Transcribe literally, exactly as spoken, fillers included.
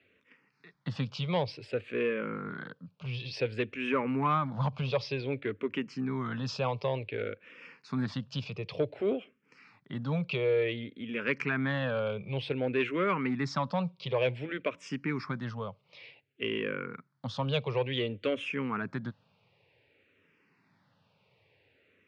Effectivement, ça ça fait, heu, plus ça faisait plusieurs mois, voire plusieurs saisons que Pochettino, heu, laissait entendre que son effectif était trop court et donc heu, il il réclamait, heu, non seulement des joueurs, mais il laissait entendre qu'il aurait voulu participer au choix des joueurs et heu, on sent bien qu'aujourd'hui, il y a une tension à la tête de